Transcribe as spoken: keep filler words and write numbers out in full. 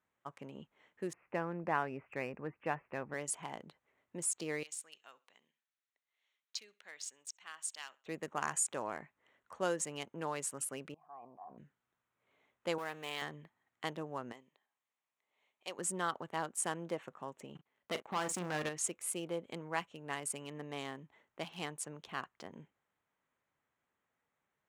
balcony, whose stone balustrade was just over his head, mysteriously open. Two persons passed out through the glass door, closing it noiselessly behind them. They were a man and a woman. It was not without some difficulty that Quasimodo succeeded in recognizing in the man the handsome captain.